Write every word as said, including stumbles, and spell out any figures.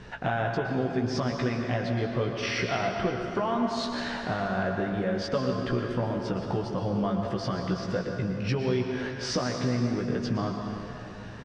Uh, talking all things cycling as we approach uh, Tour de France, uh, the uh, start of the Tour de France, and of course the whole month for cyclists that enjoy cycling, whether it's Mount